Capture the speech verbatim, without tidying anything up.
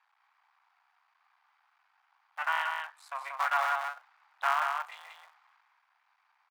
So we got our down